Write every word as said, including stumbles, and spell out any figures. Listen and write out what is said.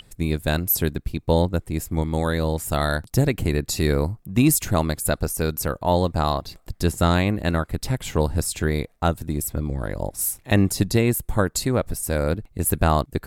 the events or the people that these memorials are dedicated to, these Trail Mix episodes are all about the design and architectural history of these memorials. And today's part two episode is about the